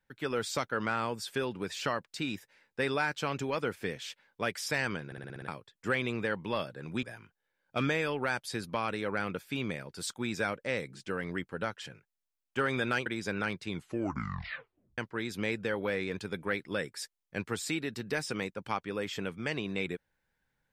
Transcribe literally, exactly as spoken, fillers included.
circular sucker mouths filled with sharp teeth, they latch onto other fish, like salmon and out, draining their blood and weak them. A male wraps his body around a female to squeeze out eggs during reproduction. During the nineties and nineteen forties, lampreys made their way into the Great Lakes and proceeded to decimate the population of many native